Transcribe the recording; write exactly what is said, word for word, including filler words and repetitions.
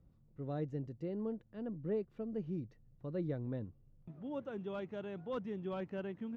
provides entertainment and a break from the heat for the young men. बहुत enjoy कर रहे हैं, बहुत enjoy कर रहे हैं क्योंकि